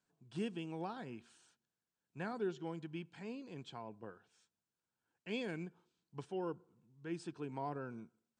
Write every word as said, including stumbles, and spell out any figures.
giving life. Now there's going to be pain in childbirth. And before basically modern